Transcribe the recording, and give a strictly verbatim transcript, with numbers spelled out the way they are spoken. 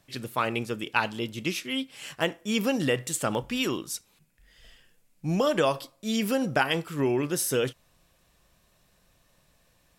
to the findings of the Adelaide judiciary and even led to some appeals. Murdoch even bankrolled the search